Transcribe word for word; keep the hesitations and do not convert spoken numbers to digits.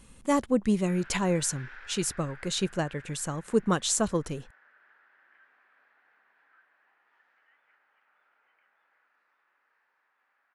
That would be very tiresome, she spoke as she flattered herself with much subtlety.